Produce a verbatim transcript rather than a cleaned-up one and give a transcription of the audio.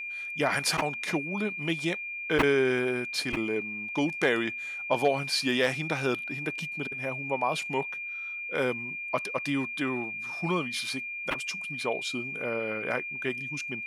Ja, han tager en kjole med hjem øh, til øh, Goldberry, og hvor han siger, ja, hende der, havde, hende, der gik med den her, hun var meget smuk. Øhm, og, det, og det, er jo, det er jo hundredvis, hvis ikke nærmest tusindvis af år siden. Øh, jeg, nu kan jeg ikke lige huske min